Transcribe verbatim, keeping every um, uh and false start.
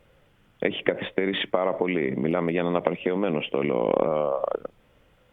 έχει καθυστερήσει πάρα πολύ. Μιλάμε για έναν απαρχαιωμένο στόλο.